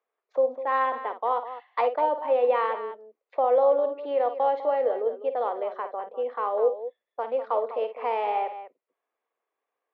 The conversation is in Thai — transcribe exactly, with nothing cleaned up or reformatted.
ซุ่มซ่ามแต่ก็ไอ้ก็พยายาม follow รุ่นพี่แล้วก็ช่วยเหลือรุ่นพี่ตลอดเลยค่ะตอนที่เขาตอนที่เขาเทคแคร์